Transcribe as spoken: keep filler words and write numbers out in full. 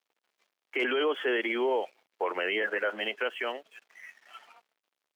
que luego se derivó por medidas de la administración